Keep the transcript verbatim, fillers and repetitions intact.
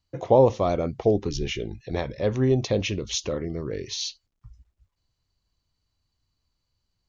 qualified on pole position and had every intention of starting the race.